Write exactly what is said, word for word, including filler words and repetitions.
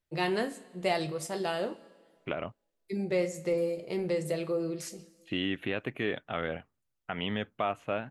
ganas de algo salado Claro. en vez de, en vez de algo dulce. Sí, fíjate que, a ver, a mí me pasa